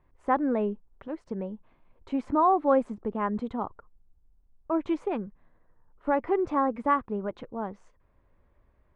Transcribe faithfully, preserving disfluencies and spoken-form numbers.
Suddenly, close to me, two small voices began to talk, or to sing, for I couldn't tell exactly which it was.